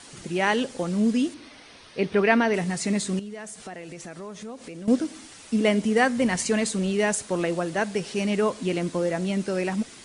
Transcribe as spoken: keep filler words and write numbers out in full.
industrial, o N U D I, el Programa de las Naciones Unidas para el Desarrollo, P N U D, y la Entidad de Naciones Unidas por la Igualdad de Género y el Empoderamiento de las Mujeres.